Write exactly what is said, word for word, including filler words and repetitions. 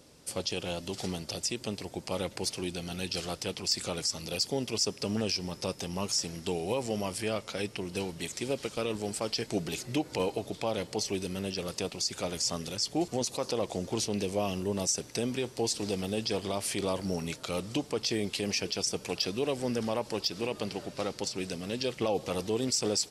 Facerea documentației pentru ocuparea postului de manager la Teatrul Sica Alexandrescu. Într-o săptămână jumătate, maxim două, vom avea caietul de obiective pe care îl vom face public. După ocuparea postului de manager la Teatrul Sica Alexandrescu, vom scoate la concurs undeva în luna septembrie postul de manager la Filarmonică. După ce încheiem și această procedură, vom demara procedura pentru ocuparea postului de manager la Opera. Dorim să le